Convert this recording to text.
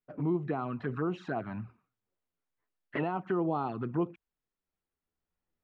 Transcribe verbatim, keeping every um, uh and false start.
move down to verse seven. And after a while, the brook